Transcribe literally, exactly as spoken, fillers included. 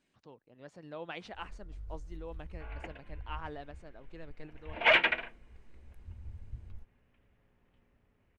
اختار يعني مثلا لو معيشه احسن، مش قصدي اللي هو مكان مثلا مكان اعلى مثلا او كده، بتكلم ان هو